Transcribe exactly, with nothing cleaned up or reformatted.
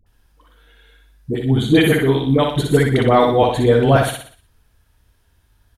It was difficult not to think about what he had left.